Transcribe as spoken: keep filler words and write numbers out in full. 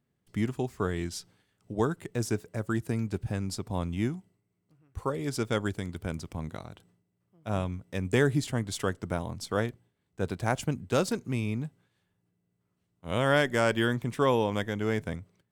Beautiful phrase. Work as if everything depends upon you. Mm-hmm. Pray as if everything depends upon God. Mm-hmm. Um, and there he's trying to strike the balance, right? That detachment doesn't mean, all right, God, you're in control. I'm not going to do anything.